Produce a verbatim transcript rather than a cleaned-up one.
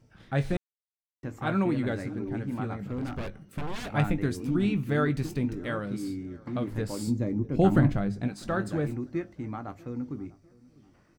I think, I don't know what you guys have been kind of feeling about this, but for me, I think there's three very distinct eras of this whole franchise, and it starts with